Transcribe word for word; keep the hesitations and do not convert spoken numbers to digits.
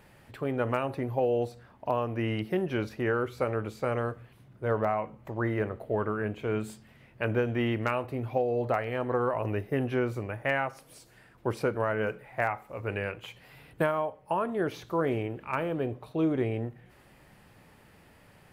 Between the mounting holes on the hinges here, center to center, they're about three and a quarter inches. And then the mounting hole diameter on the hinges and the hasps, we're sitting right at half of an inch. Now, on your screen, I am including